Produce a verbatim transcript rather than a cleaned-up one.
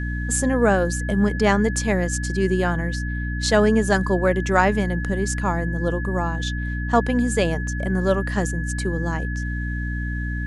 Wilson arose and went down the terrace to do the honors, showing his uncle where to drive in and put his car in the little garage, helping his aunt and the little cousins to alight.